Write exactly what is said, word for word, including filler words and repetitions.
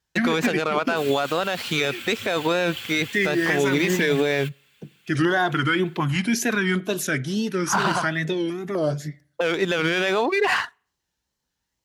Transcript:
como esa garrapata guatona gigantesca, weón, que sí, está como grises, weón. Que tú la apretás un poquito y se revienta el saquito, así, ah. le sale todo, todo así. Y la primera como, mira.